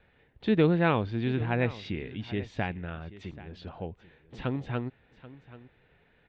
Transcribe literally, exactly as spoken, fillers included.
就是刘克襄老师，就是他在写一些山啊景的时候，常常常常